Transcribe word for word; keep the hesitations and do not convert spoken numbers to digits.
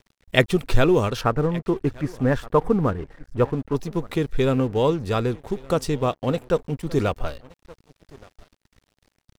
একজন খেলোয়াড় সাধারণত একটি স্ম্যাশ তখন মারে যখন প্রতিপক্ষের ফেরানো বল জালের খুব কাছে বা অনেকটা উঁচুতে লাফায়।